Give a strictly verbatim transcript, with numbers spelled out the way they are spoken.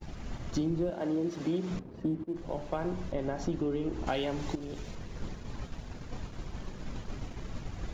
ginger onions beef, seafood hor fun, and nasi goreng ayam kunyit.